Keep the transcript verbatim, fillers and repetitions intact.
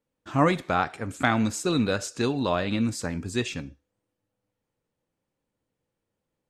hurried back and found the cylinder still lying in the same position.